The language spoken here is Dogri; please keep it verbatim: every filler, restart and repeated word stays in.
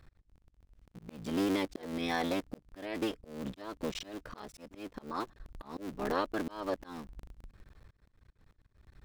बिजली नै चलने आह्ले कुक्करै दी ऊर्जा कुशल खासियतें थमां अ'ऊं बड़ा प्रभावत आं।